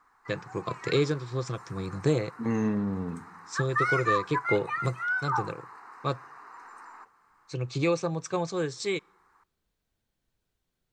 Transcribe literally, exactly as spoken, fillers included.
たいなところがあって、エージェント通さなくてもいいので、うん、そういうところで結構、ま、なんて言うんだろう。まあ、その企業さんも使うもそうですし、